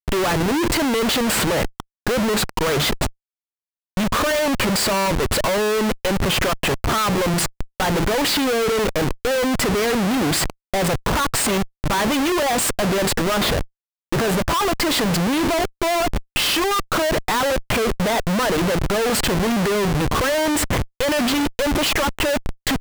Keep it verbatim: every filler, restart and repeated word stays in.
Do I need to mention Flint? Goodness gracious. Ukraine can solve its own infrastructure problems by negotiating an end to their use as a proxy by the U S against Russia, because the politicians we vote for sure could allocate that money that goes to rebuild Ukraine's energy infrastructure to